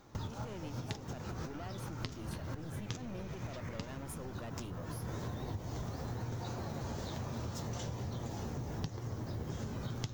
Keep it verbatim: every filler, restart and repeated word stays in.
Este edificio particular se utiliza principalmente para programas educativos.